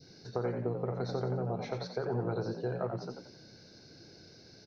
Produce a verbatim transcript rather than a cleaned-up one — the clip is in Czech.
Historik byl profesorem na Varšavské univerzitě a vicepremiérem.